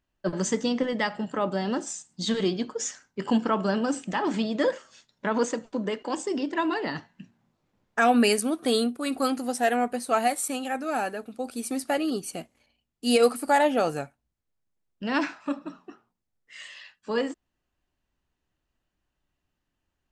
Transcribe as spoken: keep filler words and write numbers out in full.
Você tinha que lidar com problemas jurídicos e com problemas da vida para você poder conseguir trabalhar. Ao mesmo tempo, enquanto você era uma pessoa recém-graduada, com pouquíssima experiência. E eu que fui corajosa. Né? Pois